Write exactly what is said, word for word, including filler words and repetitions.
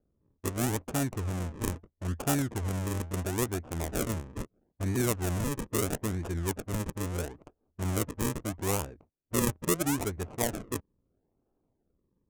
But we returned to him and said, On turning to him we have been delivered from our enemies, and we have removed their sins and looked into the Lord, and let these who drive. The activities of the prophet